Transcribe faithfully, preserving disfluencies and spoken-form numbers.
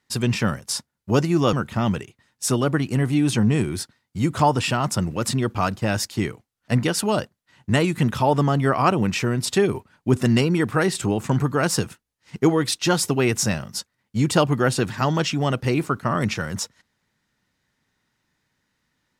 of insurance. Whether you love or comedy, celebrity interviews or news, you call the shots on what's in your podcast queue. And guess what? Now you can call them on your auto insurance too with the Name Your Price tool from Progressive. It works just the way it sounds. You tell Progressive how much you want to pay for car insurance,